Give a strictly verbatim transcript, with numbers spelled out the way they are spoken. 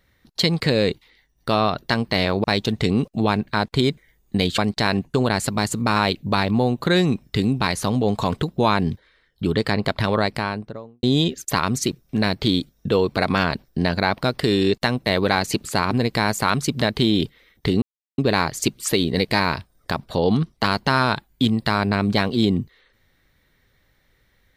เช่นเคยก็ตั้งแต่วันจนถึงวันอาทิตย์ในวันจันทร์ช่วงเวลาสบายๆบ่ายโมงครึ่งถึงบ่ายสองโมงของทุกวันอยู่ด้วยกันกับทางรายการตรงนี้สามสิบนาทีโดยประมาณนะครับก็คือตั้งแต่เวลา สิบสามนาฬิกาสามสิบนาทีถึงเวลา สิบสี่นาฬิกากับผมตาต้าอินตานามยางอิน